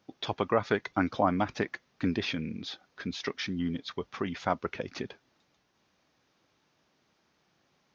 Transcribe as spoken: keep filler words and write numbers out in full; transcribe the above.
topographic and climatic conditions, construction units were prefabricated.